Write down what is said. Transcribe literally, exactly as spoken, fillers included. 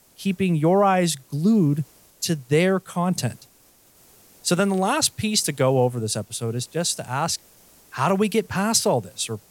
keeping your eyes glued to their content. So then the last piece to go over this episode is just to ask, how do we get past all this? Or